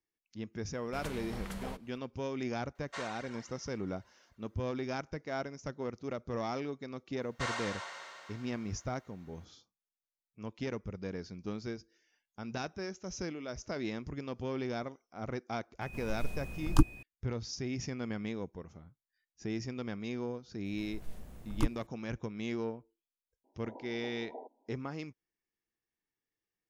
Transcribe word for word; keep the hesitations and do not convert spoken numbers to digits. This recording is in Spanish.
Y empecé a orar y le dije, yo, yo no puedo obligarte a quedar en esta célula, no puedo obligarte a quedar en esta cobertura, pero algo que no quiero perder es mi amistad con vos. No quiero perder eso. Entonces, andate de esta célula, está bien, porque no puedo obligar a, re, a, a quedarte aquí, pero seguí siendo mi amigo, porfa. Seguí siendo mi amigo, seguí yendo a comer conmigo, porque es más importante